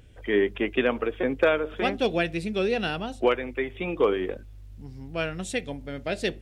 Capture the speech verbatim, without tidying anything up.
que, que quieran presentarse. ¿Cuánto? ¿cuarenta y cinco días nada más? cuarenta y cinco días. Bueno, no sé, me parece